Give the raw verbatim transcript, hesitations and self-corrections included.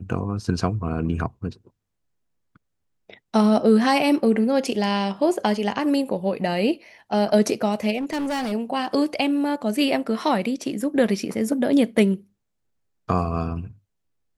đó sinh sống hoặc là đi học thôi. Ờ, ừ hai em, ừ đúng rồi, chị là host, ờ, chị là admin của hội đấy. Ờ, ờ, chị có thấy em tham gia ngày hôm qua. Ừ em, ờ, có gì em cứ hỏi đi, chị giúp được thì chị sẽ giúp đỡ nhiệt tình. Ờ,